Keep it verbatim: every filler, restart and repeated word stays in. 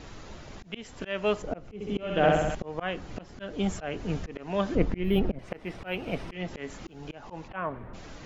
These travels of Yodas provide personal insight into the most appealing and satisfying experiences in their hometown.